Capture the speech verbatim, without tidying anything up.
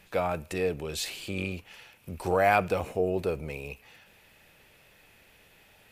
God did was he grabbed a hold of me